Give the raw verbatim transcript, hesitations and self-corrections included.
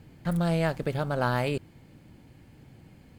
ทำไมอ่ะแกไปทำอะไร